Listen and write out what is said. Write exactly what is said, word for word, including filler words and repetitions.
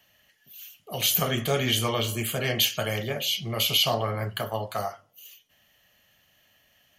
Els territoris de les diferents parelles no se solen encavalcar.